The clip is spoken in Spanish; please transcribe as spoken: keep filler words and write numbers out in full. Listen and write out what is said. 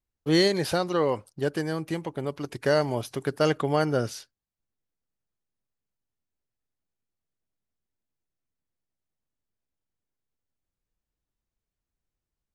Bien, Lisandro, ya tenía un tiempo que no platicábamos. ¿Tú qué tal? ¿Cómo andas?